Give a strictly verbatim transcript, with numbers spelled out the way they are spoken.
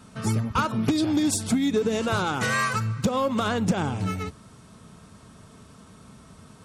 I've been mistreated and I don't mind dying.